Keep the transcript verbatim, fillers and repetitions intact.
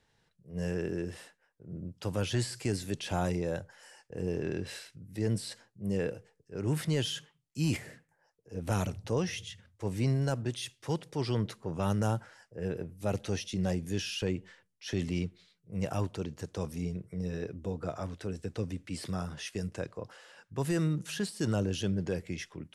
towarzyskie zwyczaje, więc również ich wartość powinna być podporządkowana wartości najwyższej, czyli autorytetowi Boga, autorytetowi Pisma Świętego. Bowiem wszyscy należymy do jakiejś kultury.